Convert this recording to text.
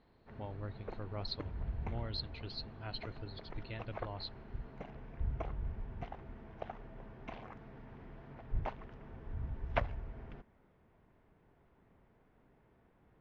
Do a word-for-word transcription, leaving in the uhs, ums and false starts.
While working for Russell, Moore's interest in astrophysics began to blossom.